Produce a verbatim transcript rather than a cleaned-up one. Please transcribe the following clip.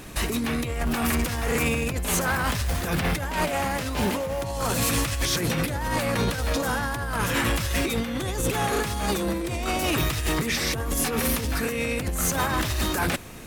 Не повторится такая любовь, сжигает дотла, и мы сгораем в ней, без шансов укрыться. Так